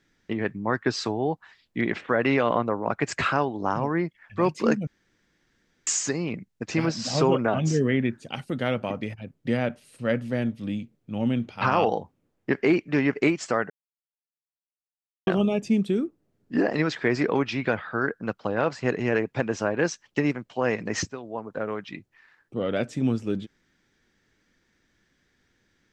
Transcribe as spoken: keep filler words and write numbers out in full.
and you had Marc Gasol, you had Freddie on the Rockets, Kyle Lowry, bro, like was, insane. The team was that, that so was nuts. Underrated. I forgot about they had they had Fred VanVleet, Norman Powell. Powell. You have eight, dude. You have eight starters. Was on that team too? Yeah, and it was crazy. O G got hurt in the playoffs. He had he had appendicitis, didn't even play, and they still won without O G. Bro, that team was legit.